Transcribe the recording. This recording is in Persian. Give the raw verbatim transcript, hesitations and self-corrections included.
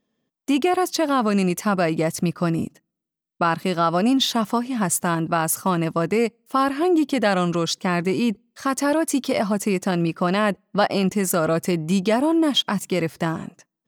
دیگر از چه قوانینی تبعیت می کنید؟ برخی قوانین شفاهی هستند و از خانواده، فرهنگی که در آن رشد کرده اید، خطراتی که احاطه‌تان می کند و انتظارات دیگران نشأت گرفتند.